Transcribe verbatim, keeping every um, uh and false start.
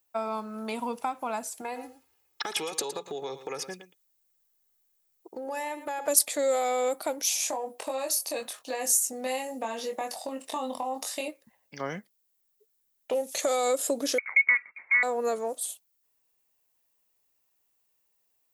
euh, mes repas pour la semaine. Ah, tu vois, tes repas pour, euh, pour la semaine? Ouais, bah parce que euh, comme je suis en poste toute la semaine, bah j'ai pas trop le temps de rentrer. Ouais. Donc euh, faut que je en avance.